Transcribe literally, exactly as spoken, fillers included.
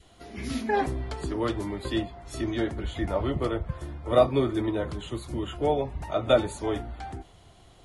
Сегодня мы всей семьей пришли на выборы в родную для меня клишевскую школу, отдали свой